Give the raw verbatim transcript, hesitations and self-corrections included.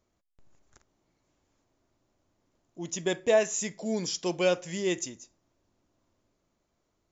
у тебя пять секунд чтобы ответить